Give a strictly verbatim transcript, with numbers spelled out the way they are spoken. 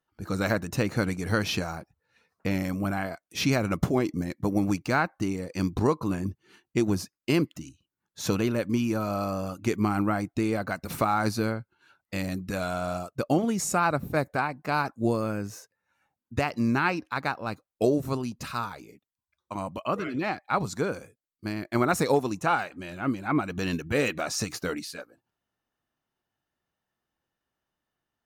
because I had to take her to get her shot. And when I, she had an appointment, but when we got there in Brooklyn, it was empty. So they let me uh, get mine right there. I got the Pfizer. And uh, the only side effect I got was that night I got like overly tired. Uh, but other right. than that, I was good, man. And when I say overly tired, man, I mean, I might have been in the bed by six thirty-seven.